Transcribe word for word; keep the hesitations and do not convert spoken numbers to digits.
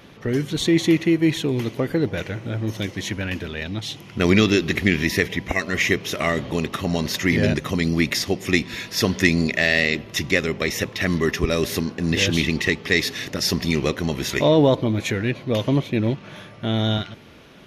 Improve the C C T V, so the quicker the better. I don't think there should be any delay in this. Now, we know that the community safety partnerships are going to come on stream yeah. in the coming weeks, hopefully something uh, together by September to allow some initial yes. meeting to take place. That's something you'll welcome, obviously. Oh, welcome, maturity, welcome it, you know. Uh,